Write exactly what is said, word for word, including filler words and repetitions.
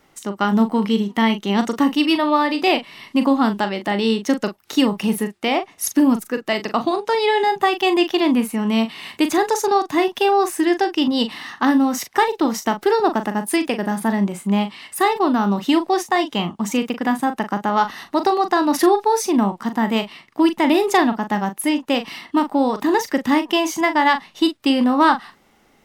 とかノコギリ体験、あと焚き火の周りで、ね、ご飯食べたり、ちょっと木を削ってスプーンを作ったりとか、本当にいろいろな体験できるんですよね。でちゃんとその体験をするときにあのしっかりとしたプロの方がついてくださるんですね。最後のあの火起こし体験教えてくださった方はもともとあの消防士の方で、こういったレンジャーの方がついて、まあこう楽しく体験しながら、火っていうのは